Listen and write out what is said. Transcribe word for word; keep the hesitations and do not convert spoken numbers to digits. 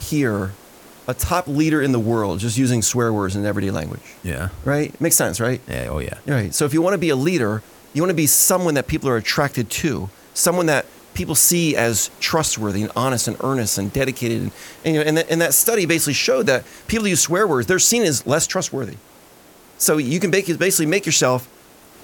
hear a top leader in the world just using swear words in everyday language. Yeah. Right? Makes sense, right? Yeah. Oh, yeah. Right. So if you want to be a leader, you want to be someone that people are attracted to, someone that people see as trustworthy and honest and earnest and dedicated. And, and, you know, and, that, and that study basically showed that people use swear words, they're seen as less trustworthy. So you can basically make yourself